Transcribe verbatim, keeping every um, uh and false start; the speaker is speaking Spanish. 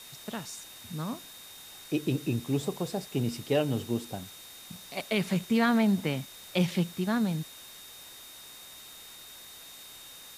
Ostras, ¿no? I- in- incluso cosas que ni siquiera nos gustan. E- efectivamente, efectivamente.